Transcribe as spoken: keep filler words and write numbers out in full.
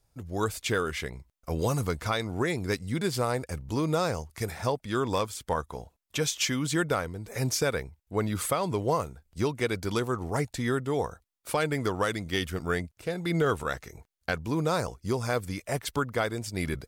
worth cherishing. A one-of-a-kind ring that you design at Blue Nile can help your love sparkle. Just choose your diamond and setting. When you've found the one, you'll get it delivered right to your door. Finding the right engagement ring can be nerve-wracking. At Blue Nile, you'll have the expert guidance needed